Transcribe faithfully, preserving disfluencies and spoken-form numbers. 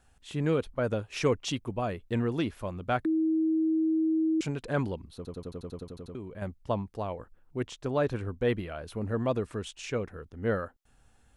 She knew it by the shochikubai in relief on the back emblems of and plum flower, which delighted her baby eyes when her mother first showed her the mirror.